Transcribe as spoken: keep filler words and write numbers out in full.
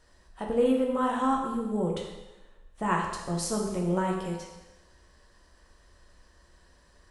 I believe in my heart you would. That or something like it.